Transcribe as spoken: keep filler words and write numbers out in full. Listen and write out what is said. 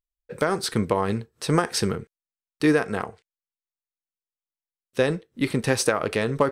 bounce combine to maximum. Do that now. Then you can test out again by